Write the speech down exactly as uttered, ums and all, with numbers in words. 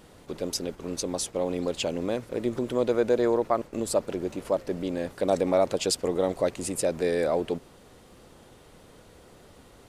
Putem să ne pronunțăm asupra unei mărci anume. Din punctul meu de vedere, Europa nu s-a pregătit foarte bine când a demarat acest program cu achiziția de auto